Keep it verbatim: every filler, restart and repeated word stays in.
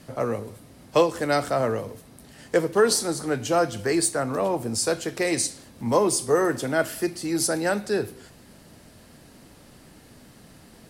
harov. Holchinacha harov. If a person is going to judge based on rov, in such a case, most birds are not fit to use on Yantiv.